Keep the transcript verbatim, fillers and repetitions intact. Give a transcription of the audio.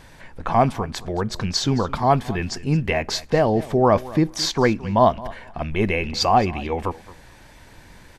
The Conference Board's Consumer Confidence Index fell for a fifth straight month amid anxiety over